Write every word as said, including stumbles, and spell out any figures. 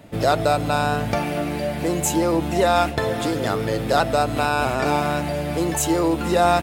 Dadana, Mintiobia, Jinyame Dadana, Mintiobia.